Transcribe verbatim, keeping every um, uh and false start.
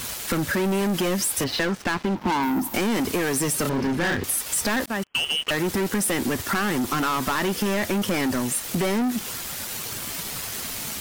From premium gifts to show-stopping qualms and irresistible desserts, start by thirty-three percent with Prime on all body care and candles. Then